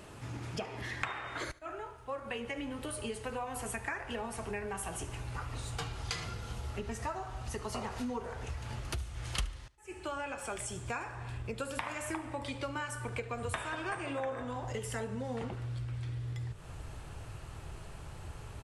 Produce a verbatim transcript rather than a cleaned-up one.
Ya. Horno por veinte minutos y después lo vamos a sacar y le vamos a poner una salsita. Vamos. El pescado se cocina muy rápido. Casi toda la salsita. Entonces voy a hacer un poquito más porque cuando salga del horno el salmón